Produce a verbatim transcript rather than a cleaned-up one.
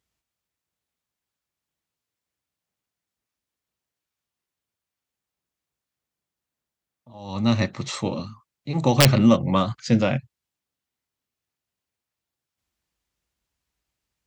哦，那还不错啊。英国会很冷吗？现在？